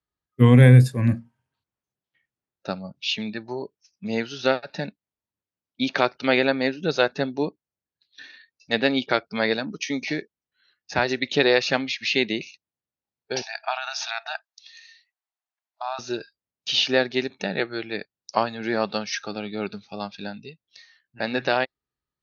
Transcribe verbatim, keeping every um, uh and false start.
Doğru, evet, onu. Tamam. Şimdi bu mevzu zaten ilk aklıma gelen mevzu da zaten bu. Neden ilk aklıma gelen bu? Çünkü sadece bir kere yaşanmış bir şey değil. Böyle arada sırada bazı kişiler gelip der ya böyle aynı rüyadan şu kadar gördüm falan filan diye. Hı Bende hı. de aynı.